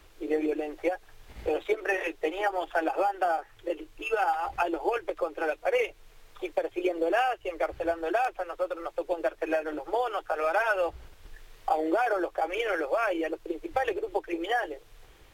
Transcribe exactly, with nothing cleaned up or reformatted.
y de violencia, pero siempre teníamos a las bandas delictivas a, a los golpes contra la pared, y persiguiéndolas y encarcelándolas. A nosotros nos tocó encarcelar a los Monos, a Alvarado, a Húngaro, los Caminos, los Bahía, a los principales grupos criminales.